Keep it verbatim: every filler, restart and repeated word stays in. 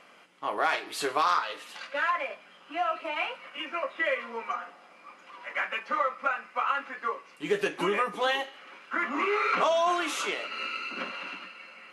All right, we survived. Got it. You okay? He's okay, woman. I got the tour plan for antidote. You got the Hoover plant? Holy shit.